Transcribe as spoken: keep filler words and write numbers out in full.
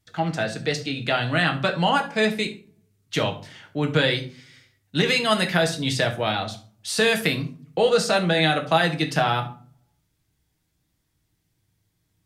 commentator, the best gig going around. But my perfect job would be living on the coast of New South Wales, surfing, all of a sudden being able to play the guitar